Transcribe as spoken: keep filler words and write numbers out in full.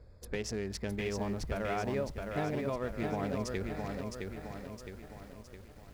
It's basically just going to be one that's better audio. I'm going to go over a few more things too.